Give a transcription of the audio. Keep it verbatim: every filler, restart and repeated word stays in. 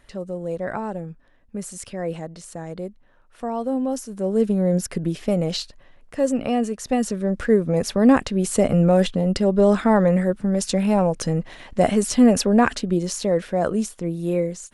till the later autumn, Missus Carey had decided, for although most of the living rooms could be finished, Cousin Anne's expensive improvements were not to be set in motion until Bill Harmon heard from Mister Hamilton that his tenants were not to be disturbed for at least three years.